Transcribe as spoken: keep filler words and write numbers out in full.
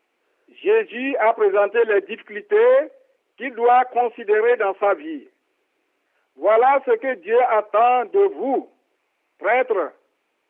Jésus a présenté les difficultés qu'il doit considérer dans sa vie. Voilà ce que Dieu attend de vous, prêtres,